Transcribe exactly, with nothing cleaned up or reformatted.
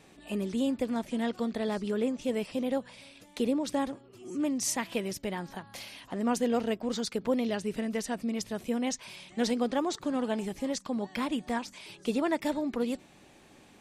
En el Día Internacional contra la Violencia de Género queremos dar un mensaje de esperanza. Además de los recursos que ponen las diferentes administraciones, nos encontramos con organizaciones como Cáritas que llevan a cabo un proyecto